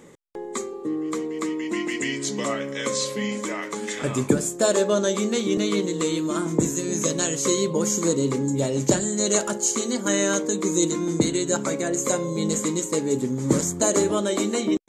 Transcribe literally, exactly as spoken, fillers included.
Hadi göster bana yine yine yenileyim, ah bizi üzen her şeyi boş verelim. Yelkenleri aç yeni hayata güzelim, biri daha gelsem yine seni severim. Göster bana yine yine